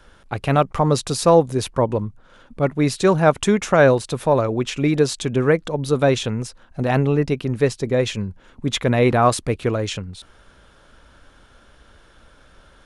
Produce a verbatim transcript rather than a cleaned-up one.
I cannot promise to solve this problem, but we still have two trails to follow which lead us to direct observations and analytic investigation which can aid our speculations.